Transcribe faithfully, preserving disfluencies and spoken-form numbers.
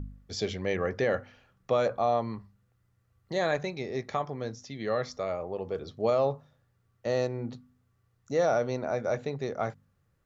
decision made right there. But um, yeah, and I think it, it complements T V R style a little bit as well. And yeah, I mean, I, I think that I